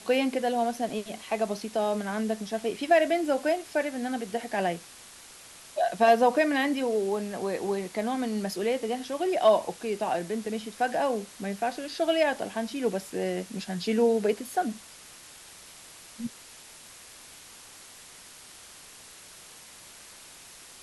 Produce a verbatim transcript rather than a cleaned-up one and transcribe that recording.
ذوقيا كده، اللي هو مثلا ايه، حاجه بسيطه من عندك مش عارفه ايه، في فرق بين ذوقيا، في فرق بين ان انا بيضحك عليا. فذوقيا من عندي و- و- وكنوع من المسؤوليه تجاه شغلي، اه اوكي طبعا البنت مشيت فجاه وما ينفعش للشغل يعطل، هنشيله بس آه، مش هنشيله بقيه السنه.